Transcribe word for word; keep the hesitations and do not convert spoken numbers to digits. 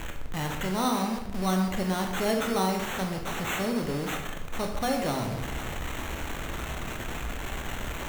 After all, one cannot judge life from its facilities for play dolls.